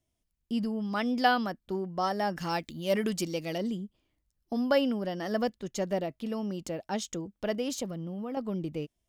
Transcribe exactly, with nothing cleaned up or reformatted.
ಇದು ಮಂಡ್ಲಾ ಮತ್ತು ಬಾಲಾಘಾಟ್ ಎರಡು ಜಿಲ್ಲೆಗಳಲ್ಲಿ ಒಂಬೈನೂರ ನಲವತ್ತು ಚದರ ಕಿಲೋಮೀಟರ್ ಅಷ್ಟು ಪ್ರದೇಶವನ್ನು ಒಳಗೊಂಡಿದೆ.